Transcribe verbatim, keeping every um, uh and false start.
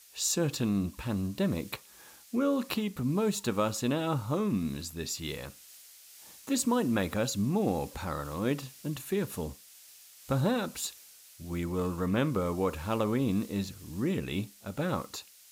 certain pandemic will keep most of us in our homes this year. This might make us more paranoid and fearful. Perhaps we will remember what Halloween is really about.